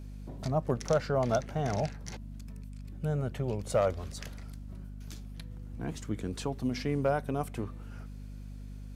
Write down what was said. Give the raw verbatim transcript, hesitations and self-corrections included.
an upward pressure on that panel, and then the two outside ones. Next, we can tilt the machine back enough to